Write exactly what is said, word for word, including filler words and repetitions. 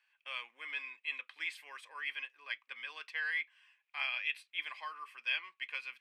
uh, women in the police force or even like the military, uh, it's even harder for them because of